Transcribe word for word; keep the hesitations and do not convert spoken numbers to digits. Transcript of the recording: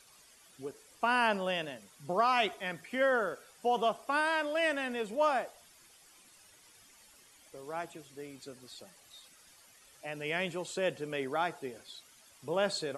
with fine linen, bright and pure. For the fine linen is what? The righteous deeds of the saints. And the angel said to me, write this, blessed